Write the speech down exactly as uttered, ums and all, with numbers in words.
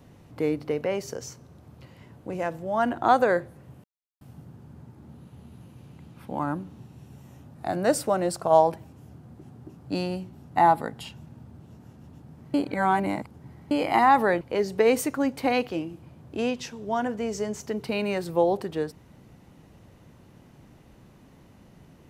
day-to-day basis. We have one other form, and this one is called E average. You're on it. E average is basically taking each one of these instantaneous voltages